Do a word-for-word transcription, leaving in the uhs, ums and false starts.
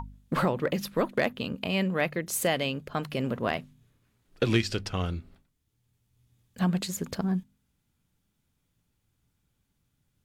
world it's world-wrecking and record-setting pumpkin would weigh? At least a ton. How much is a ton?